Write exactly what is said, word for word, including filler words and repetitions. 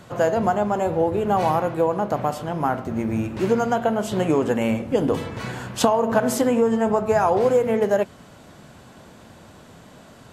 ಇದೆ, ಮನೆ ಮನೆಗೆ ಹೋಗಿ ನಾವು ಆರೋಗ್ಯವನ್ನು ತಪಾಸಣೆ ಮಾಡ್ತಿದ್ದೀವಿ, ಇದು ನನ್ನ ಕನಸಿನ ಯೋಜನೆ ಎಂದು. ಸೊ ಅವ್ರ ಕನಸಿನ ಯೋಜನೆ ಬಗ್ಗೆ ಅವ್ರೇನು ಹೇಳಿದ್ದಾರೆ